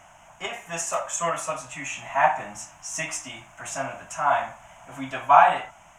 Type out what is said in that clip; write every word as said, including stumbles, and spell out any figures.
if this sort of substitution happens sixty percent of the time, if we divide it